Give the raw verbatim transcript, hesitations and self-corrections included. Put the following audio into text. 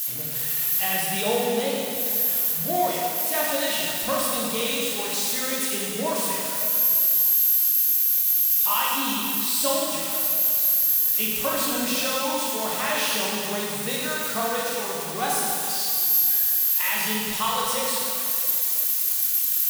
As the old name, warrior, definition, person engaged or experienced in warfare, that is soldier, a person who shows or has shown great vigor, courage, or aggressiveness, as in politics